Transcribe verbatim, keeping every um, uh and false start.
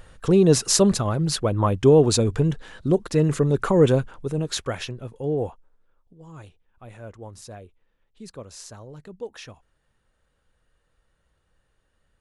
Cleaners sometimes, when my door was opened, looked in from the corridor with an expression of awe. "Why," I heard one say, "he's got a cell like a bookshop."